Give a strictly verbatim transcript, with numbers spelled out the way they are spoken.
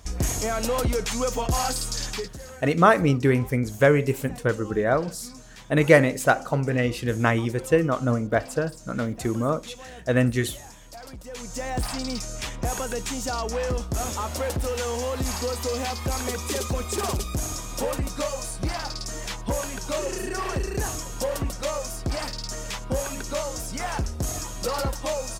Yeah, I know you'll do it for us. And it might mean doing things very different to everybody else. And again, it's that combination of naivety, not knowing better, not knowing too much, and then just